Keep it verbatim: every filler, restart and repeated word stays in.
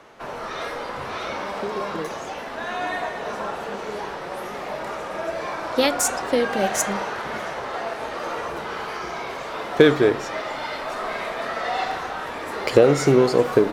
Jetzt Filmwechsel. Filmwechsel. Grenzenlos auf Film.